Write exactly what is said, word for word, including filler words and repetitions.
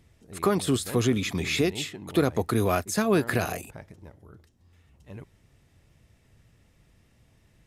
W końcu stworzyliśmy sieć, która pokryła cały kraj.